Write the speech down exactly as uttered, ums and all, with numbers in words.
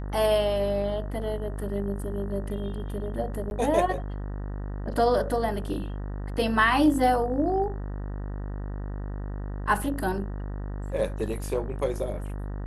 É... tarará, tarará, tarará, tarará, tarará, tarará. Eu tô, eu tô lendo aqui. O que tem mais é o africano. É, teria que ser algum país da África.